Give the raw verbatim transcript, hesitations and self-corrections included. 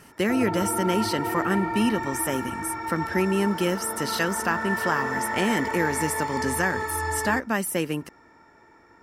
They're your destination for unbeatable savings, from premium gifts to show-stopping flowers and irresistible desserts. Start by saving